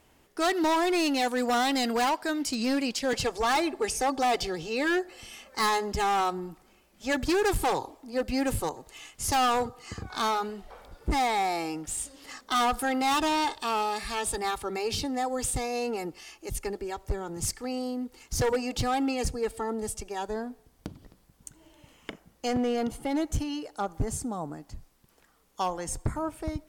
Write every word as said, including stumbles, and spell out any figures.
Good morning, everyone, and welcome to Unity Church of Light. We're so glad you're here, and um, you're beautiful. You're beautiful. So, um, thanks. Uh, Vernetta uh, has an affirmation that we're saying, and it's going to be up there on the screen. So will you join me as we affirm this together? In the infinity of this moment, all is perfect,